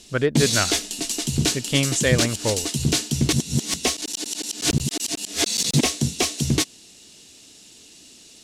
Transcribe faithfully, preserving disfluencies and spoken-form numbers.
But it did not. It came sailing forward.